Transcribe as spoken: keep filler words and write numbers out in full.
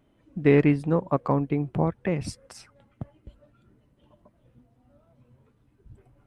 There is no accounting for tests.